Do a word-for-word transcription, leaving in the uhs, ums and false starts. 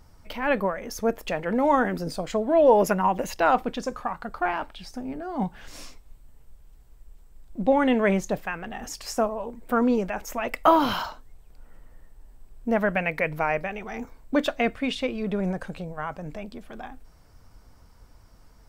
categories with gender norms and social rules and all this stuff, which is a crock of crap, just so you know. Born and raised a feminist. So for me, that's like, oh, never been a good vibe anyway, which I appreciate you doing the cooking, Robin. Thank you for that.